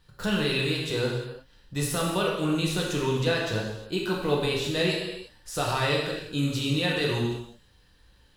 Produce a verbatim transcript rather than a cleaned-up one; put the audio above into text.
दक्खन रेलवे च दिसंबर उन्नी सौ चरुंजा च इक प्रोबेशनरी सहायक इंजीनियर दे रूप